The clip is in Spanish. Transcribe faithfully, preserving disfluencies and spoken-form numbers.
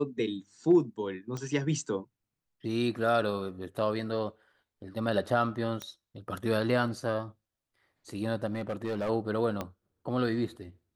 del fútbol. No sé si has visto. Sí, claro, he estado viendo el tema de la Champions, el partido de Alianza, siguiendo también el partido de la U, pero bueno, ¿cómo lo viviste?